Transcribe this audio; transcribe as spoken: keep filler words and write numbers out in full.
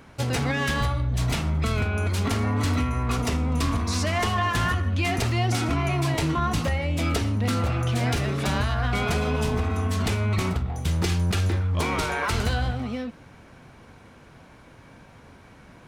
The ground. Said I'd get this way when my baby can't be found. I love you.